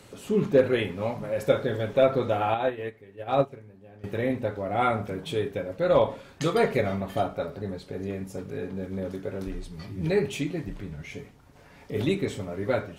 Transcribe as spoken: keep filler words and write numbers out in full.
sul terreno, è stato inventato da Hayek e gli altri negli anni trenta, quaranta, eccetera, però dov'è che l'hanno fatta la prima esperienza de, del neoliberalismo? Nel Cile di Pinochet. È lì che sono arrivati